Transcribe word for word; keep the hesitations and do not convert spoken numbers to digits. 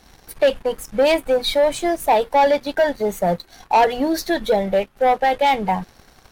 Techniques based in social psychological research are used to generate propaganda.